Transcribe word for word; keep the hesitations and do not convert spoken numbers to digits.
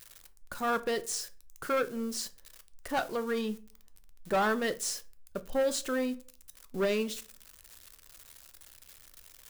carpets, curtains, cutlery, garments, upholstery, ranged